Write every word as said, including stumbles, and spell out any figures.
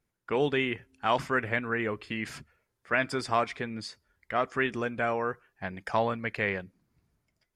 Goldie, Alfred Henry O'Keefe, Francis Hodgkins, Gottfried Lindauer, and Colin McKeon.